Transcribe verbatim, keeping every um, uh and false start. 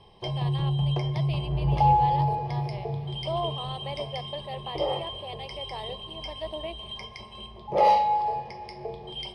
गाना आपने गाना तेरी मेरी ये वाला सुना है, तो हाँ मैं रिजेंबल कर पा रही थी। आप कहना क्या चाह रहे हो कि ये मतलब थोड़े